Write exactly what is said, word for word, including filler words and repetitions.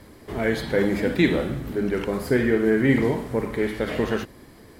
a esta iniciativa, ¿no?, dende o Concello de Vigo, porque estas cosas